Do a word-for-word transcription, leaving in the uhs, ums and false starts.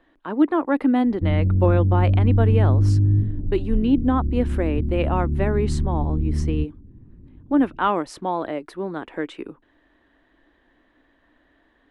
I would not recommend an egg boiled by anybody else, but you need not be afraid. They are very small, you see. One of our small eggs will not hurt you.